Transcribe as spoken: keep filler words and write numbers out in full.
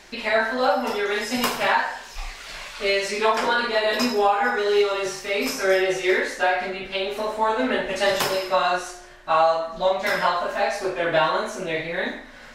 Be careful of when you're rinsing a cat is you don't want to get any water really on his face or in his ears. That can be painful for them and potentially cause uh, long-term health effects with their balance and their hearing.